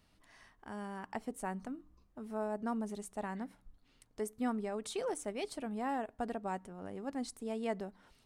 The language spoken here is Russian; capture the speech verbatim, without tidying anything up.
официантом в одном из ресторанов. То есть днем я училась, а вечером я подрабатывала. И вот, значит, я еду